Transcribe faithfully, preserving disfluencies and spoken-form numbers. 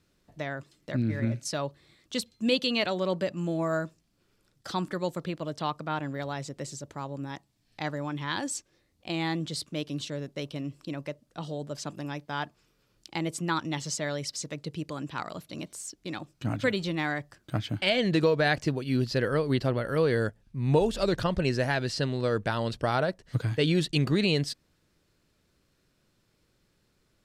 their their mm-hmm. period. So just making it a little bit more comfortable for people to talk about and realize that this is a problem that everyone has, and just making sure that they can, you know, get a hold of something like that. And it's not necessarily specific to people in powerlifting. It's, you know, gotcha. pretty generic. Gotcha. And to go back to what you said earlier, we talked about earlier, most other companies that have a similar balanced product, okay. they use ingredients